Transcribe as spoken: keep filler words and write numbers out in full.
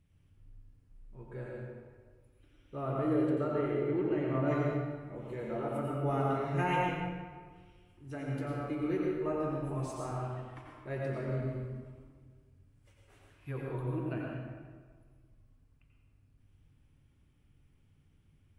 Ok. Rồi bây giờ chúng ta để cái bút này vào đây. Ok, đó là phần quà thứ hai dành cho Tinglyt Platinum four Star. Đây chúng ta nhìn hiệu của bút này.